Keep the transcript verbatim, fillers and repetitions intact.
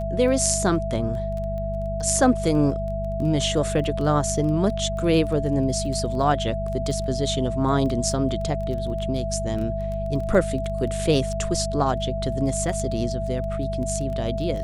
There is something, something, Monsieur Frederick Larsen, much graver than the misuse of logic, the disposition of mind in some detectives which makes them, in perfect good faith, twist logic to the necessities of their preconceived ideas.